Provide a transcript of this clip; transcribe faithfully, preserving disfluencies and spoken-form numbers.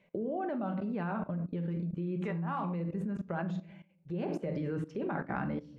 ohne Maria und ihre Idee zum genau. Female Business Brunch gäbe es ja dieses Thema gar nicht.